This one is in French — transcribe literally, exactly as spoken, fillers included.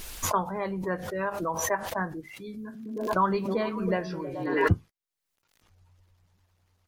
en réalisateur dans certains des films dans lesquels il a joué.